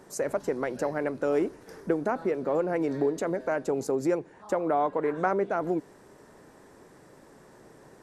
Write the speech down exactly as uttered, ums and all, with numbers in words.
sẽ phát triển mạnh trong hai năm tới. Đồng Tháp hiện có hơn hai nghìn bốn trăm héc ta trồng sầu riêng, trong đó có đến ba mươi tám vùng